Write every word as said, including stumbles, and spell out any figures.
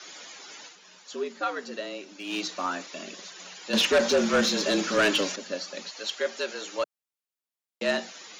So we've covered today these five things. Descriptive versus inferential statistics. Descriptive is what you get.